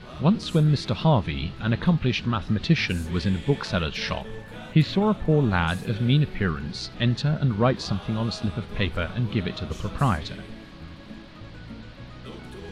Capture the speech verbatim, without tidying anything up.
Once when Mister Harvey, an accomplished mathematician, was in a bookseller's shop, he saw a poor lad of mean appearance enter and write something on a slip of paper and give it to the proprietor.